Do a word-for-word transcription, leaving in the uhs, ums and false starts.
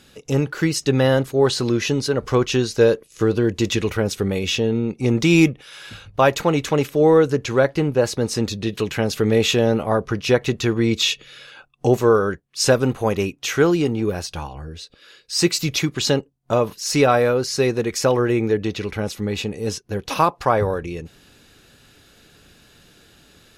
increased demand for solutions and approaches that further digital transformation. Indeed, by twenty twenty-four, the direct investments into digital transformation are projected to reach over seven point eight trillion U S dollars. sixty-two percent of C I Os say that accelerating their digital transformation is their top priority. And